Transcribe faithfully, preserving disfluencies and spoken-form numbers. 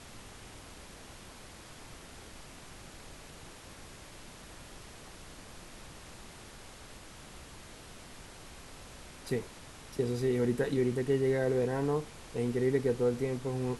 Sí, sí, eso sí. Y ahorita, y ahorita que llega el verano, es increíble que todo el tiempo es un,